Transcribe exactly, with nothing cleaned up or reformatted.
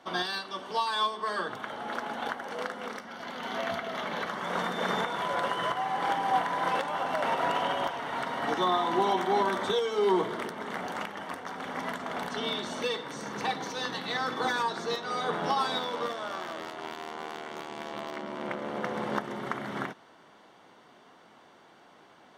And the flyover. Is our World War Two T six Texan aircraft in our flyover.